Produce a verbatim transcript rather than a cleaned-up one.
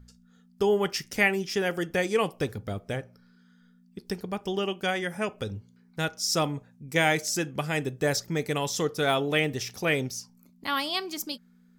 doing what you can each and every day, you don't think about that. You think about the little guy you're helping, not some guy sitting behind the desk making all sorts of outlandish claims. Now, I am just making